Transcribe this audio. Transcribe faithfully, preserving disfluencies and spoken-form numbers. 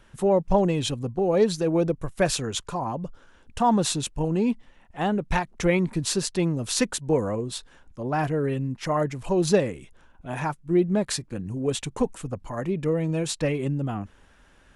Four ponies of the boys, they were the professor's cob, Thomas's pony, and a pack train consisting of six burros, the latter in charge of Jose, a half-breed Mexican who was to cook for the party during their stay in the mountains.